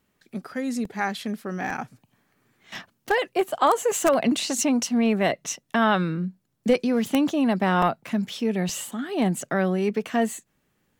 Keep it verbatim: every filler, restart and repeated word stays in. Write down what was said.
and crazy passion for math. But it's also so interesting to me that um, that you were thinking about computer science early, because